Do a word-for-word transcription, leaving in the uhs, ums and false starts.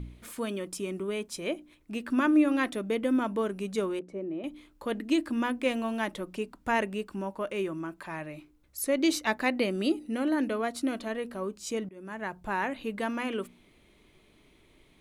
fwenyo tiend weche, gik mamiyo ng'ato bedo mabor gi jowetene, kod gik ma geng'o ng'ato kik par gik moko e yo makare. Swedish Academy nolando wachno tarik auchiel dwe mar apar higa ma eluf